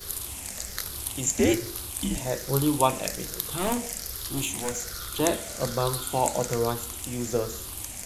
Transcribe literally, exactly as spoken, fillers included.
Instead, it had only one epic account, which was shared among four authorized users.